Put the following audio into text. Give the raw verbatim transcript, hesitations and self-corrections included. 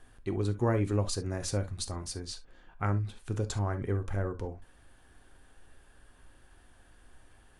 It was a grave loss in their circumstances, and, for the time, irreparable.